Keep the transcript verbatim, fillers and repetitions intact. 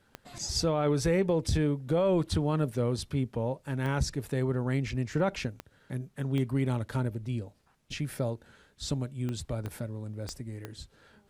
So I was able to go to one of those people and ask if they would arrange an introduction. And, and we agreed on a kind of a deal. She felt somewhat used by the federal investigators.